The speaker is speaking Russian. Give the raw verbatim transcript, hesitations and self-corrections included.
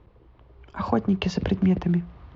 охотники за предметами